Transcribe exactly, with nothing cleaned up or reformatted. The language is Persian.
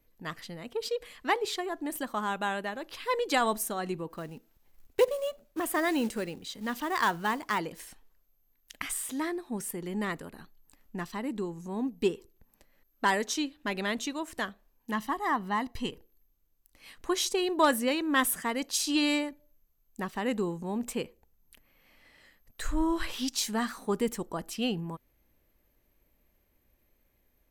نقشه نکشیم، ولی شاید مثل خواهر برادرها کمی جواب سوالی بکنیم. ببینید مثلا اینطوری میشه: نفر اول الف، اصلاً حوصله ندارم. نفر دوم ب، برای چی؟ مگه من چی گفتم؟ نفر اول پ، پشت این بازیای مسخره چیه؟ نفر دوم ت، تو هیچ وقت خودتو قاطی این ما